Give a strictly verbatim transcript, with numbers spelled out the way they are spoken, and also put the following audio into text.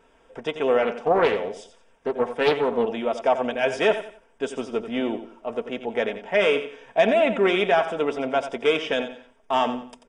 particular editorials that were favorable to the U S government, as if this was the view of the people getting paid. And they agreed, after there was an investigation, um,